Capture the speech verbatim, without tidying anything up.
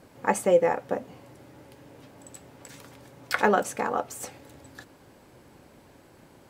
I say that, but I love scallops.